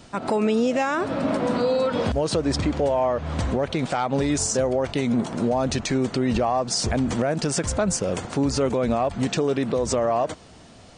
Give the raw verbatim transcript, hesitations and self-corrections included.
A comida. Most of these people are working families. They're working one to two, three jobs, and rent is expensive. Foods are going up. Utility bills are up.